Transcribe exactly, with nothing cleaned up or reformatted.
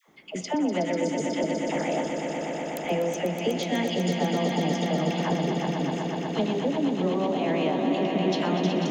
External weather resistance barrier. They also feature internal and external cabins. When you live in a rural area, it can be challenging to